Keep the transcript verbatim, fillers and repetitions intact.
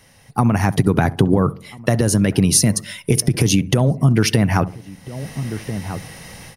I'm going to have to go back to work. That doesn't make any sense. It's because you don't understand how, you don't understand how